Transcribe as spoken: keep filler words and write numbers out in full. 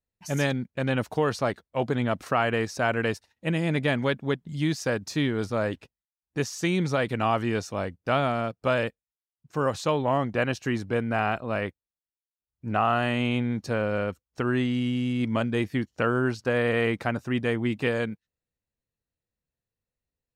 And then, and then of course, like opening up Fridays, Saturdays. And, and again, what, what you said too is like, this seems like an obvious, like, duh, but for so long, dentistry's been that like nine to three, Monday through Thursday, kind of three day weekend.